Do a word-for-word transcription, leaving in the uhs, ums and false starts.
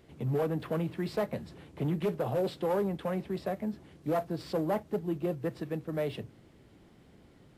in more than twenty-three seconds. Can you give the whole story in twenty-three seconds? You have to selectively give bits of information.